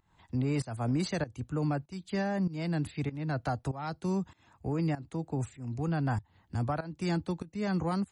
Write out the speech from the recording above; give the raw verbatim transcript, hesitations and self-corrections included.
Ny zava-misy ara-diplomatika ny ainan'ny firenena tato ato hoy ny antoko fiombonana. Nambaran'ity antoko ity androany